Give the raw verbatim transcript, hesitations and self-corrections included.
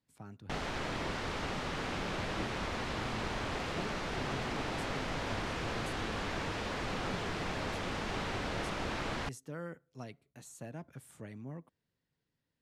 fun to have. Is there like a setup, a framework